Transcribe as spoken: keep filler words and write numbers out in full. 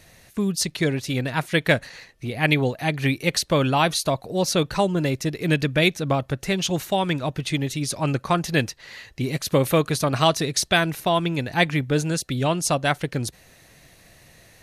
food security in Africa. The annual Agri-Expo Livestock also culminated in a debate about potential farming opportunities on the continent. The expo focused on how to expand farming and agribusiness beyond South Africans.